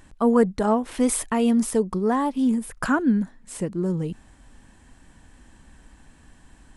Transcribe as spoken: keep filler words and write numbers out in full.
"Oh, Adolphus, I am so glad he has come," said Lily.